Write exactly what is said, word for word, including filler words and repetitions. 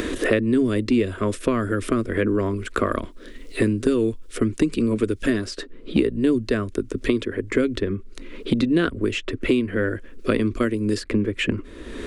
had no idea how far her father had wronged Carl, and though, from thinking over the past, he had no doubt that the painter had drugged him, he did not wish to pain her by imparting this conviction.